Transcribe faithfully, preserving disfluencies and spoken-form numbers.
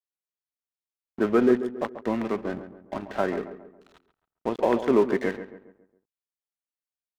The village of Donnarobin, Ontario, was also located